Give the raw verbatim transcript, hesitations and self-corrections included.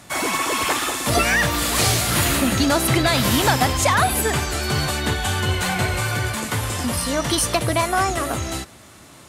敵の少ない今がチャンス。仕置きしてくれないなら